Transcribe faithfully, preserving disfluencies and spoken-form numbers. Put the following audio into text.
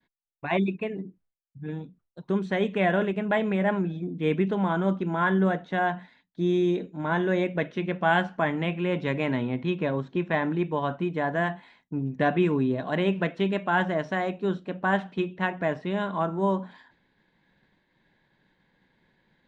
भाई लेकिन हम्म, तुम सही कह रहे हो, लेकिन भाई मेरा ये भी तो मानो कि मान लो अच्छा, कि मान लो एक बच्चे के पास पढ़ने के लिए जगह नहीं है, ठीक है, उसकी फैमिली बहुत ही ज्यादा दबी हुई है, और एक बच्चे के पास ऐसा है कि उसके पास ठीक ठाक पैसे हैं और वो